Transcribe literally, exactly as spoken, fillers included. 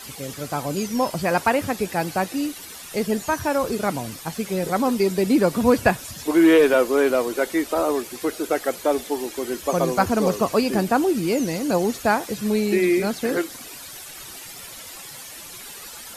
Porque el protagonismo, o sea, la pareja que canta aquí es el pájaro y Ramón. Así que, Ramón, bienvenido, ¿cómo estás? Muy bien, Almudena, pues aquí estábamos dispuestos a cantar un poco con el pájaro. Con el pájaro moscón. Oye, sí. Canta muy bien, ¿eh? Me gusta, es muy, sí, no sé... El...